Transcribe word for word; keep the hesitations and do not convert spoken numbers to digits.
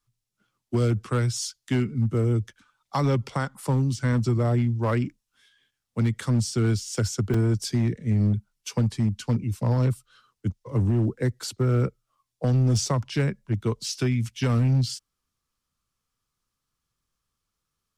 WordPress, Gutenberg, other platforms? How do they rate when it comes to accessibility in twenty twenty-five? We've got a real expert on the subject. We've got Steve Jones.